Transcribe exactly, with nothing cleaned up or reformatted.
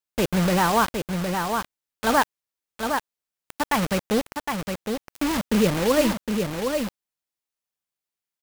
เสร็จมันไปแล้วอ่ะเสร็จมันไปแล้วอ่ะแล้วแบบแล้วแบบถ้าแต่งไปปุ๊บถ้าแต่งไปปุ๊บทุกอย่างเปลี่ยนเว้ยเปลี่ยนเว้ย